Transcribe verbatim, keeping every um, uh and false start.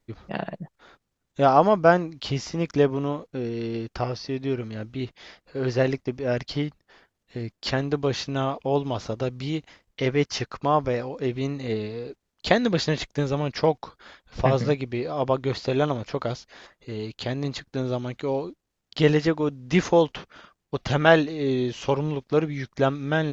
Yani Ya ama ben kesinlikle bunu eee, tavsiye ediyorum ya. Bir özellikle bir erkeğin e, kendi başına olmasa da bir eve çıkma ve o evin e, kendi başına çıktığın zaman çok hı fazla hı. gibi ama gösterilen ama çok az. E, kendin çıktığın zamanki o gelecek o default o temel e, sorumlulukları bir yüklenmen